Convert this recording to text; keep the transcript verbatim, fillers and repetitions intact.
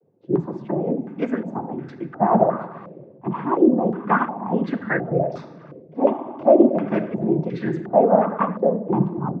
Choose a stream isn't something to be proud of, and how you make that age appropriate. Katie Pickett is an Indigenous playwright, actor, and